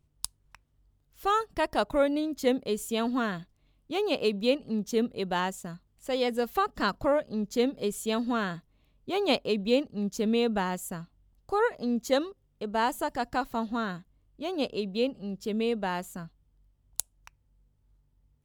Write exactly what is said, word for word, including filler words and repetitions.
Fa kaka koro ne nkyɛm esia ho a, yɛnya ebien nkyɛm ebaasa. Sɛ yɛdze fa ka koro nkyɛm esia ho a, yɛnya ebien nkyɛm ebaasa. Koro nkyɛm ebaasa kaka fa ho a, yɛnya ebien nkyɛm ebaasa.